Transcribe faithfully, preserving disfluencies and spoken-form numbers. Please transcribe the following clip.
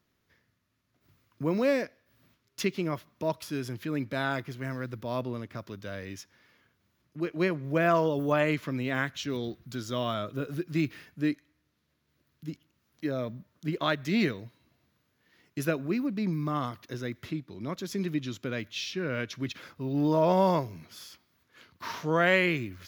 When we're ticking off boxes and feeling bad because we haven't read the Bible in a couple of days, we're well away from the actual desire. The, the, the, the, the, uh, the ideal is that we would be marked as a people, not just individuals, but a church which longs, craves